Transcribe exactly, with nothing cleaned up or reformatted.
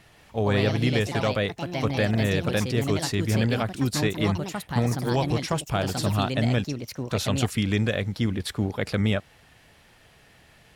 Og øh, jeg vil lige læse lidt op af, hvordan, øh, hvordan det er gået til. Vi har nemlig rakt ud til en, nogle brugere på Trustpilot, som har anmeldt, der som Sofie Linde angiveligt skulle reklamere.